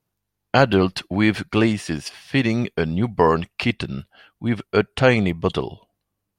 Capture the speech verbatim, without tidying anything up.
Adult with glasses feeding a newborn kitten with a tiny bottle.